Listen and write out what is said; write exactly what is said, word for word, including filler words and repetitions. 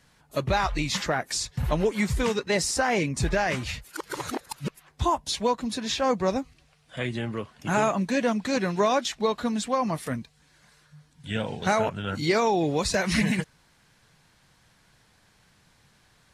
about these tracks and what you feel that they're saying today. Pops, welcome to the show, brother. How you doing, bro? You uh, I'm good, I'm good. And Raj, welcome as well, my friend. Yo, what's How, happening? Man? Yo, what's happening?